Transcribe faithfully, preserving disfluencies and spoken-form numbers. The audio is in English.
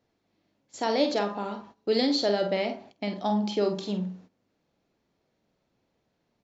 Salleh Japar William Shellabear and Ong Tjoe Kim